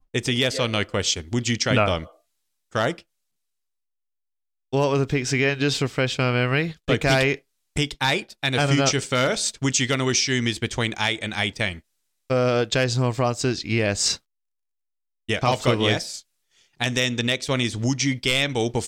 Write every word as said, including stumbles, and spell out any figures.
It's a yes yeah. or no question. Would you trade no. them? Craig? What were the picks again? Just refresh my memory. Pick, pick eight. Pick eight and a future know. first, which you're going to assume is between eight and eighteen. Uh, Jason Horne-Francis, yes. Yeah, I've got yes. And then the next one is, would you gamble before